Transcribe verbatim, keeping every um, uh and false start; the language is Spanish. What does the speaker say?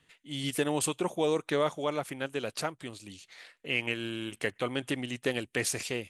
Y tenemos otro jugador que va a jugar la final de la Champions League, en el que actualmente milita en el P S G.